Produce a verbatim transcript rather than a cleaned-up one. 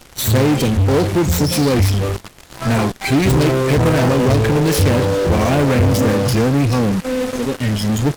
Saves an awkward situation. Now please make Pip and Emma welcome in the shed while I arrange their journey home. The engines will